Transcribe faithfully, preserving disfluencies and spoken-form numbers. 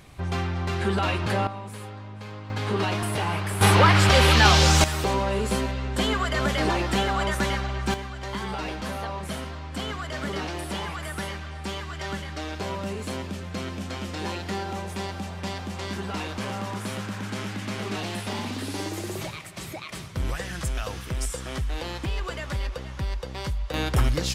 Who like girls, who like sex. Watch this now. Boys, do whatever they like, do whatever they who like girls, do whatever they like, do whatever they boys, like girls, who like girls, who like sex. Sex, sex. Ryan's Elvis. Do whatever they